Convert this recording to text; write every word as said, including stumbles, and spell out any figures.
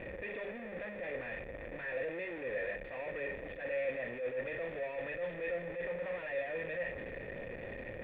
คือจงตั้งใจมามาแล้วก็เล่นเลยแหละซ้อมเลยแสดงอย่างเดียวเลยไม่ต้องวอร์มไม่ต้องไม่ต้องไม่ต้องไม่ต้องอะไรแล้วใช่ไหมเนี่ย